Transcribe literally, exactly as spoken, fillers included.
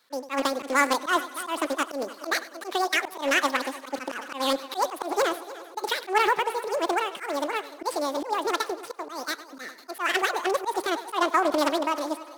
maybe I would say love, but it does stir something up in me. And that can create outlets that are not as righteous, like we talked about earlier, and create those things within us that detract from what our whole purpose is to begin with, and what our calling is, and what our mission is, and who we are as men. Like that can chip away at that. And so I'm glad that, I mean, this, this just kind of started unfolding to me as I'm reading the book, and it just